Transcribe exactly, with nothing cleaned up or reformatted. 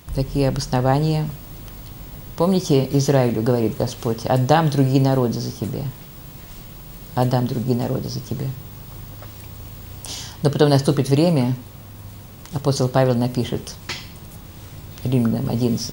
такие обоснования. Помните, Израилю говорит Господь: «Отдам другие народы за тебя». Отдам другие народы за тебя. Но потом наступит время, апостол Павел напишет Римлянам одиннадцать,